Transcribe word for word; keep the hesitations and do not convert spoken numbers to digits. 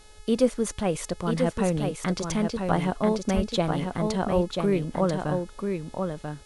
Edith was placed upon Edith her pony and attended by her old maid Jenny and her old groom Oliver.